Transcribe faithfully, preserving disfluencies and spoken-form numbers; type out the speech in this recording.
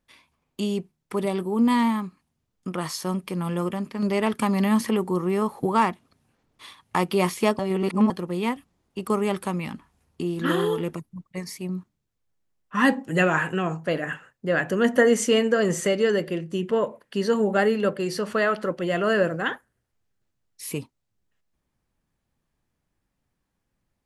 y por alguna razón que no logro entender, al camionero se le ocurrió jugar a que hacía como atropellar y corría el camión y lo ¡Ah! le pasó por encima. Ay, ya va, no, espera, ya va. ¿Tú me estás diciendo en serio de que el tipo quiso jugar y lo que hizo fue atropellarlo de verdad? Sí,